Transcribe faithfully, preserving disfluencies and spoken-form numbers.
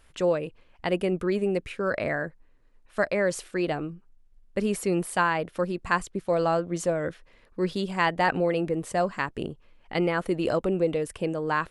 joy at again breathing the pure air, for air is freedom. But he soon sighed, for he passed before La Reserve, where he had that morning been so happy, and now through the open windows came the laughter